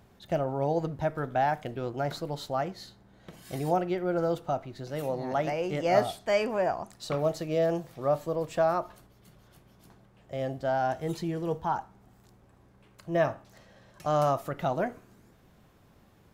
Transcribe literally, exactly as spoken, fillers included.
Just kind of roll the pepper back and do a nice little slice. And you want to get rid of those puppies because they will yeah, light they, it yes, up. Yes, they will. So once again, rough little chop and uh, into your little pot. Now, uh, for color,